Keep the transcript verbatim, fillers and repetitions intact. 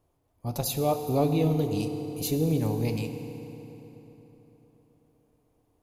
私は上着を脱ぎ、石組みの上に